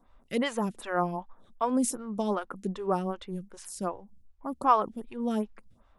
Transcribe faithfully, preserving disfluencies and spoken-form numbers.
It is, after all, only symbolic of the duality of the soul, or call it what you like.